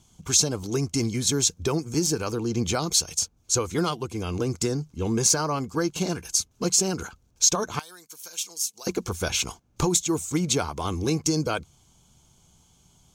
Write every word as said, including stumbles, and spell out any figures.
percent of LinkedIn users don't visit other leading job sites. So if you're not looking on LinkedIn, you'll miss out on great candidates like Sandra. Start hiring professionals like a professional. Post your free job on linkedin dot com.